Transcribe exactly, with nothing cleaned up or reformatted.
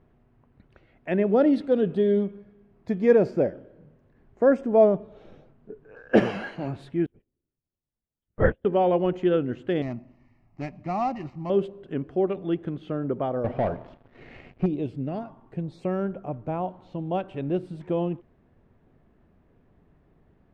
and then what He's going to do to get us there. First of all, excuse me. First of all, I want you to understand that God is most importantly concerned about our hearts. He is not concerned about so much, and this is going